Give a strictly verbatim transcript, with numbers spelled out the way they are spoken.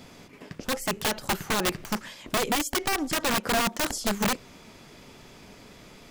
Je crois que c'est quatre fois avec Pou. Mais n'hésitez pas à me dire dans les commentaires si vous voulez